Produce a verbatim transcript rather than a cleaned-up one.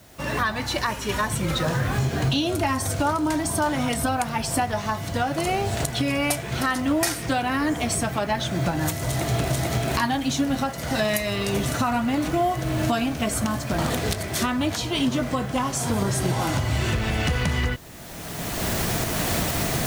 همه چی عتیقه است اینجا. این دستگاه مال سال هزار و هشتصد و هفتاد که هنوز دارن استفادهش میکنن. الان ایشون میخواد کارامل رو با این قسمت کنه. همه چی رو اینجا با دست درست میکنه.